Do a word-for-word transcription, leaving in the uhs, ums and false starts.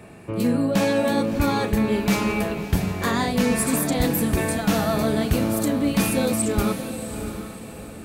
You were a part of me. I used to stand so tall. I used to be so strong.